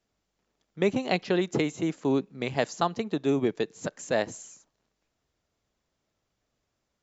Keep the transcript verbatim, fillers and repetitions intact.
Making actually tasty food may have something to do with its success.